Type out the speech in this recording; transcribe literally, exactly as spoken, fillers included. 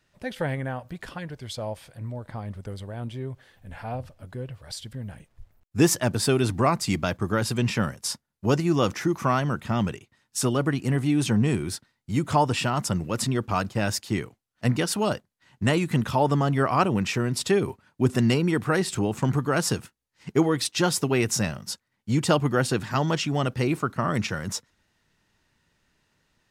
Thanks for hanging out. Be kind with yourself and more kind with those around you, and have a good rest of your night. This episode is brought to you by Progressive Insurance. Whether you love true crime or comedy, celebrity interviews or news, you call the shots on what's in your podcast queue. And guess what? Now you can call them on your auto insurance too, with the Name Your Price tool from Progressive. It works just the way it sounds. You tell Progressive how much you want to pay for car insurance,